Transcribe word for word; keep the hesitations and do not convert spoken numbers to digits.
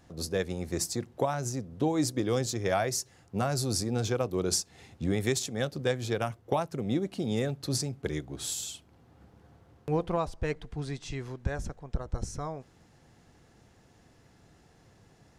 devem investir quase dois bilhões de reais nas usinas geradoras. E o investimento deve gerar quatro mil e quinhentos empregos. Um outro aspecto positivo dessa contratação